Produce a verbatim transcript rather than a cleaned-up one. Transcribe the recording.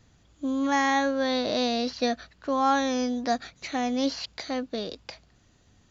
Mary is drawing the Chinese cabinet.